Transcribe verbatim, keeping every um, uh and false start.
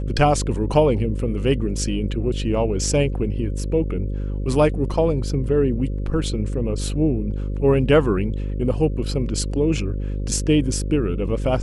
The task of recalling him from the vagrancy into which he always sank when he had spoken was like recalling some very weak person from a swoon, or endeavoring, in the hope of some disclosure, to stay the spirit of a